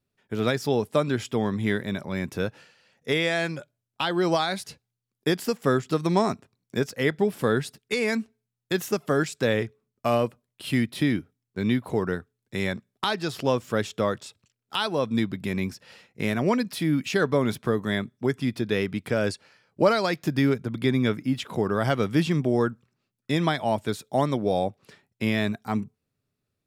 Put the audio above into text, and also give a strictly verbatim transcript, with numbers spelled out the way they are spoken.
There's a nice little thunderstorm here in Atlanta. And I realized it's the first of the month. It's April first, and it's the first day of Q two, the new quarter. And I just love fresh starts. I love new beginnings. And I wanted to share a bonus program with you today because what I like to do at the beginning of each quarter, I have a vision board in my office on the wall, and I'm